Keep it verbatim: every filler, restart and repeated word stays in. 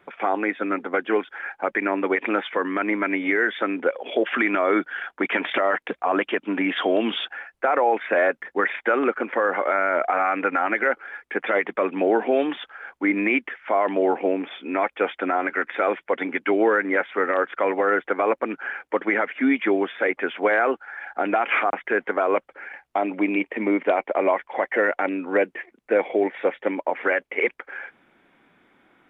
families and individuals have been on the waiting list for many, many years, and hopefully now we can start allocating these homes. That all said, we're still looking for uh, land in Annaghra to try to build more homes. We need far more homes, not just in Annaghra itself, but in Gweedore, and yes, where Ardscull is developing. But we have Huge O's site as well, and that has to develop, and we need to move that a lot quicker and rid the whole system of red tape.